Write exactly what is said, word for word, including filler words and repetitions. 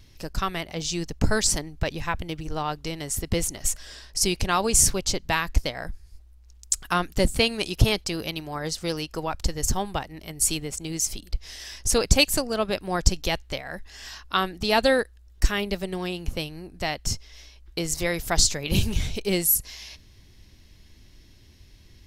a comment as you the person, but you happen to be logged in as the business. So you can always switch it back there. Um, the thing that you can't do anymore is really go up to this home button and see this news feed. So it takes a little bit more to get there. Um, the other kind of annoying thing that is very frustrating is